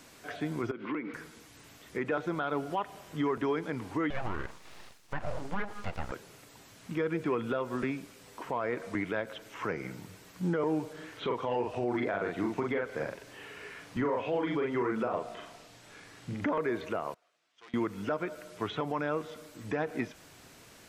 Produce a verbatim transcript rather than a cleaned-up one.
with a drink. It doesn't matter what you're doing and where you are. Get into a lovely, quiet, relaxed frame. No so-called holy attitude. Forget that. You're holy when you're in love. God is love. So you would love it for someone else. That is